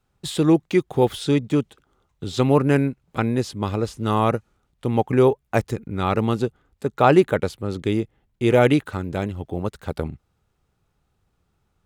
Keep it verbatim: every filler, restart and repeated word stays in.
سلوک کہِ خوفہٕ سۭتۍ دِیُت زمورینن پننِس محلس نار تہٕ مۅکلیوو اتھِ نارٕ منز تہٕ کالی کٹس منز گیہِ ایرانی خاندٲنی حکومت ختم۔